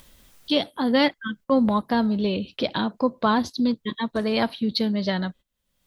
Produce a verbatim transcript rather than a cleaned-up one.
कि अगर आपको मौका मिले कि आपको पास्ट में जाना पड़े या फ्यूचर में जाना पड़े,